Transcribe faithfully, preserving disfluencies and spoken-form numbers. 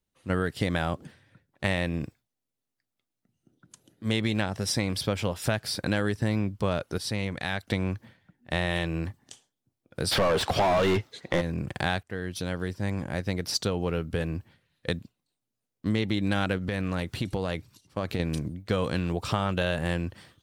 whenever it came out, and maybe not the same special effects and everything, but the same acting and as far as quality and actors and everything, I think it still would have been, it maybe not have been like people like fucking Goat and Wakanda and